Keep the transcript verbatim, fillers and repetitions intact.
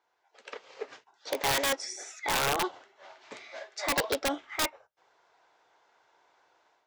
기다려주세요. 자리 이동할